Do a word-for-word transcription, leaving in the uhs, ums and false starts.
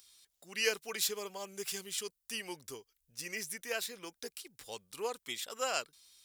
Courier পরিষেবার মান দেখে আমি সত্যিই মুগ্ধ। জিনিস দিতে আসে লোকটা কি ভদ্র আর পেশাদার।